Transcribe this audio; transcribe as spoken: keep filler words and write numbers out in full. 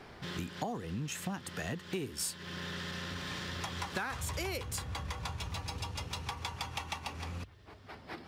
The orange flatbed is. That's it!